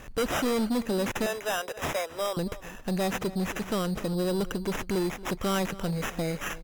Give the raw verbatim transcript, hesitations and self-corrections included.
This fooled Nicholas turned round at the same moment, and there stood Mister Thornton with a look of displeased surprise upon his face.